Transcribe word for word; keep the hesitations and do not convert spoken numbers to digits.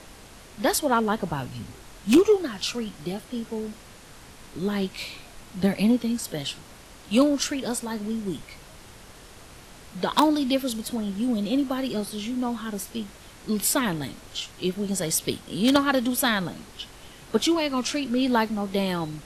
That's what I like about you. You do not treat deaf people like they're anything special. You don't treat us like we weak. The only difference between you and anybody else is you know how to speak sign language. If we can say speak. You know how to do sign language. But you ain't gonna treat me like no damn